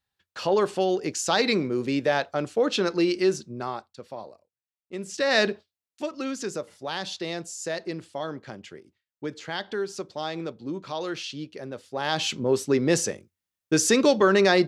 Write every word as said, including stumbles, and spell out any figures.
colorful, exciting movie that unfortunately is not to follow. Instead, Footloose is a flash dance set in farm country, with tractors supplying the blue-collar chic and the Flash mostly missing. The single burning idea